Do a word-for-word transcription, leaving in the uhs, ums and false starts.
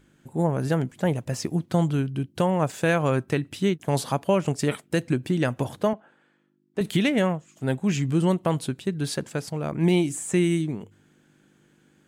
Du coup, on va se dire, mais putain, il a passé autant de, de temps à faire euh, tel pied quand on se rapproche. Donc, c'est-à-dire que peut-être le pied, il est important. Tel qu'il est, hein. D'un coup, j'ai eu besoin de peindre ce pied de cette façon-là. Mais c'est...